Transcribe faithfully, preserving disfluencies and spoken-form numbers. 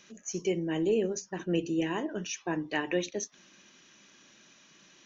Sie zieht den Malleus nach medial und spannt dadurch das